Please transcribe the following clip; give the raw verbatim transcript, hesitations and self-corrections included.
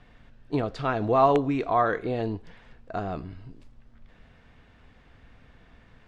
you know, time while we are in um,